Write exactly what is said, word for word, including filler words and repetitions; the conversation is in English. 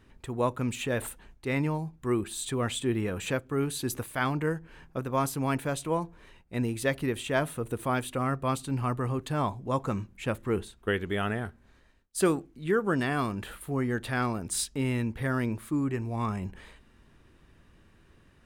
to welcome Chef Daniel Bruce to our studio. Chef Bruce is the founder of the Boston Wine Festival and the executive chef of the five-star Boston Harbor Hotel. Welcome, Chef Bruce. Great to be on air. So you're renowned for your talents in pairing food and wine.